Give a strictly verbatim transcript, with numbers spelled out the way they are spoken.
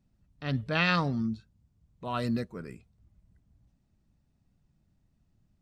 and bound by iniquity.